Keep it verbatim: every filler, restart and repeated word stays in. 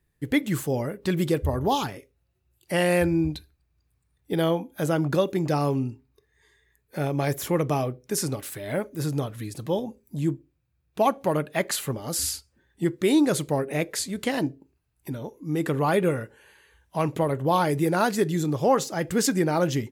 we picked you for till we get part Y. And, you know, as I'm gulping down uh, my throat about, this is not fair, this is not reasonable. You bought product X from us, you're paying us for product X, you can't, you know, make a rider on product Y. The analogy that you use on the horse, I twisted the analogy.